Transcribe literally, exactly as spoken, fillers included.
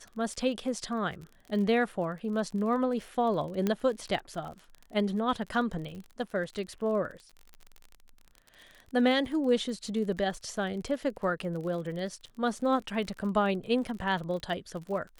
must take his time, and therefore he must normally follow in the footsteps of, and not accompany, the first explorers. The man who wishes to do the best scientific work in the wilderness must not try to combine incompatible types of work.